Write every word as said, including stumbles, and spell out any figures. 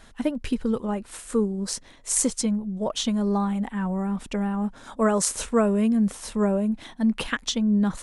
I think people look like fools, sitting watching a line hour after hour, or else throwing and throwing and catching nothing.